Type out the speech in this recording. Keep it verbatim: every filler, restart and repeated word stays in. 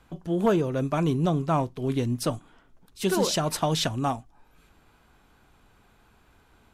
不会有人把你弄到多严重，就是小吵小闹。